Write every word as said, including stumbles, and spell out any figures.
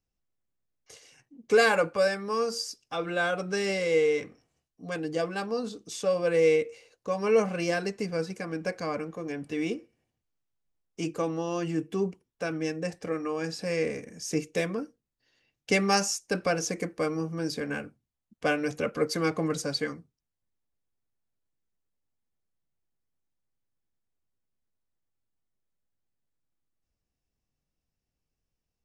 Claro, podemos hablar de, bueno, ya hablamos sobre cómo los realities básicamente acabaron con M T V y cómo YouTube también destronó ese sistema. ¿Qué más te parece que podemos mencionar para nuestra próxima conversación?